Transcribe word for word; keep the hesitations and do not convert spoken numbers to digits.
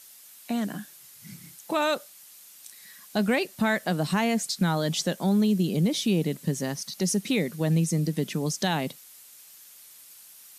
Anna. Quote, a great part of the highest knowledge that only the initiated possessed disappeared when these individuals died.